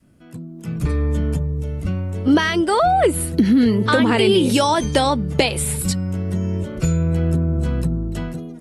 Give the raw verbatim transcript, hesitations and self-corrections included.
Mangoes तुम्हारे लिए। You're the best.